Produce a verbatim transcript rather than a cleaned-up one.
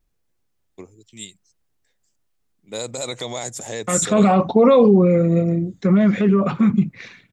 كرة اتنين. ده ده رقم واحد في حياتي هتفرج الصراحة. على الكورة وتمام، حلو قوي.